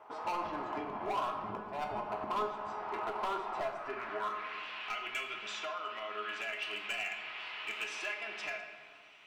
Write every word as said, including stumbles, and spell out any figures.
functions didn't work. For example, if the first, if the first test didn't work, I would know that the starter motor is actually bad. If the second test